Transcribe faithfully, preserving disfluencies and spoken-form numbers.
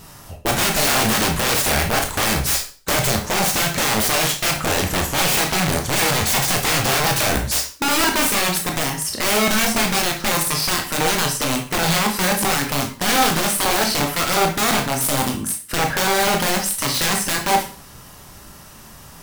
Located at Alberton Bracelet, West Queens. Go to cross.com slash upgrade for free shipping with three hundred sixty-five dollars returns. Mama deserves the best, and there's no better place to shop for Mother's Day than Whole Foods Market. They're a destination for unbeatable savings. From Colorado gifts to show